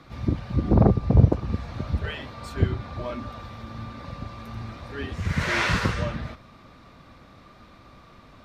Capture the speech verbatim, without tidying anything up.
Three, two, one. Three, two, one.